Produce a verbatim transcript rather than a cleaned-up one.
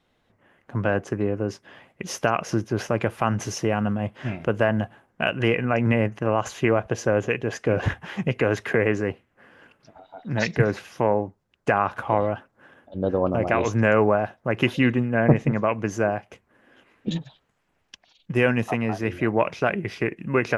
compared to the others. It starts as just like a fantasy anime, hmm. but then at the like near the last few episodes, it just goes it goes crazy, and it goes full dark horror. Another one like out of nowhere. Like if you didn't know anything about Berserk, the only thing is if you watch that, you should, which